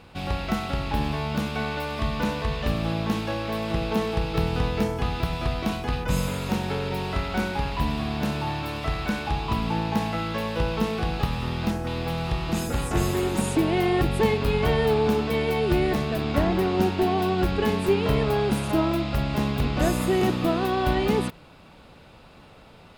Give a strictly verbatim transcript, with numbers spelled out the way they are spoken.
Просыпаясь